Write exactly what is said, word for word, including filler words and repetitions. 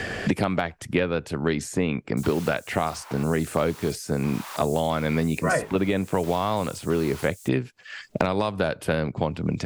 to come back together to resync and build that trust and refocus and align, and then you can right. split again for a while, and it's really effective. And I love that term, quantum